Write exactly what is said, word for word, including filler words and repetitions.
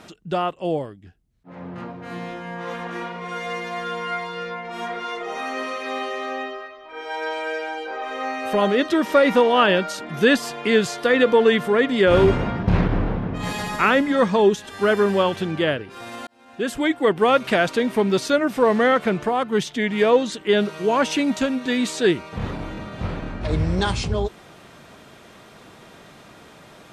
dot org. From Interfaith Alliance, this is State of Belief Radio. I'm your host, Reverend Welton Gaddy. This week we're broadcasting from the Center for American Progress Studios in Washington, D C A national